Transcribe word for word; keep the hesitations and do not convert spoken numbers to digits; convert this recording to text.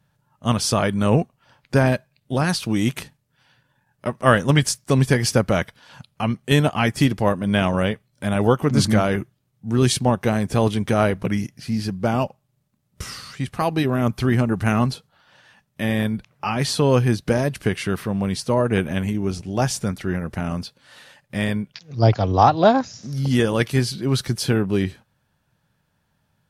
on a side note, that last week, all right, let me, let me take a step back. I'm in an I T department now, right? And I work with this mm-hmm. guy, really smart guy, intelligent guy, but he, he's about, he's probably around three hundred pounds. And I saw his badge picture from when he started, and he was less than three hundred pounds. And like a lot less? Yeah, like his, it was considerably.